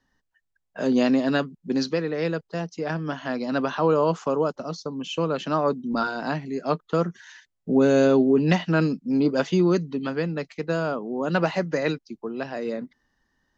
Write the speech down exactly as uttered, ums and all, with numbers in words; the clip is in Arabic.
يعني انا بالنسبه لي العيله بتاعتي اهم حاجه. انا بحاول اوفر وقت اصلا من الشغل عشان اقعد مع اهلي اكتر، و... وان احنا ن- يبقى في ود ما بيننا كده، وانا بحب عيلتي كلها يعني.